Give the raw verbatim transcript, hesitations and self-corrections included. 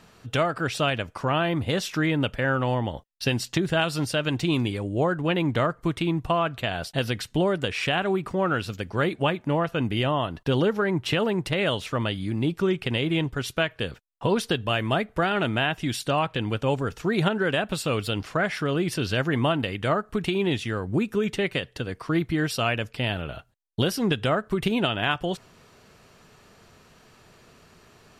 Darker side of crime, history, and the paranormal. Since two thousand seventeen, the award-winning Dark Poutine podcast has explored the shadowy corners of the Great White North and beyond, delivering chilling tales from a uniquely Canadian perspective. Hosted by Mike Brown and Matthew Stockton with over three hundred episodes and fresh releases every Monday, Dark Poutine is your weekly ticket to the creepier side of Canada. Listen to Dark Poutine on Apple,